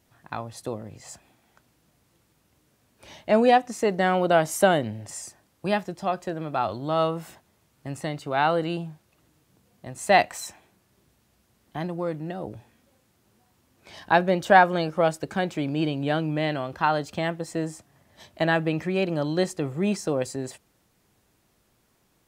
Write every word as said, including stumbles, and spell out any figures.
our stories. And we have to sit down with our sons. We have to talk to them about love and sensuality and sex and the word no. I've been traveling across the country meeting young men on college campuses, and I've been creating a list of resources